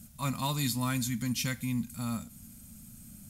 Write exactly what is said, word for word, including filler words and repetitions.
on all these lines we've been checking, uh,